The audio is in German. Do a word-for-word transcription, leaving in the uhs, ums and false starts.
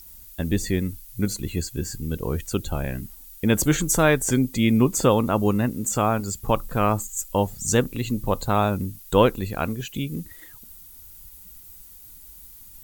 ein bisschen nützliches Wissen mit euch zu teilen. In der Zwischenzeit sind die Nutzer- und Abonnentenzahlen des Podcasts auf sämtlichen Portalen deutlich angestiegen.